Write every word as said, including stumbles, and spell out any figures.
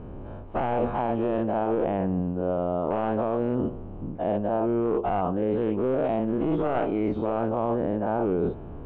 five hundred dollars and uh, one thousand dollars are very good, and this one is one thousand dollars.